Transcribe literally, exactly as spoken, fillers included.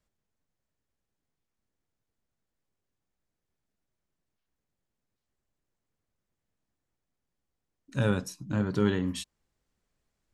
Evet, evet öyleymiş.